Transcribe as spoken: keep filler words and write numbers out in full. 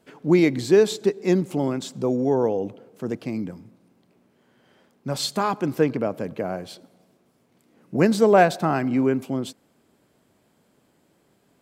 We exist to influence the world for the kingdom. Now stop and think about that, guys. When's the last time you influenced